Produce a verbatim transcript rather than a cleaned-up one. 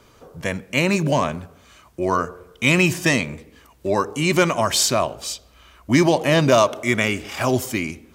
than anyone or anything or even ourselves, we will end up in a healthy